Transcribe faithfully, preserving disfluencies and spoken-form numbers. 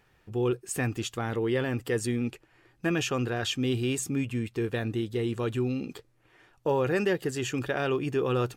Ból Szent Istvánról jelentkezünk, Nemes András méhész műgyűjtő vendégei vagyunk. A rendelkezésünkre álló idő alatt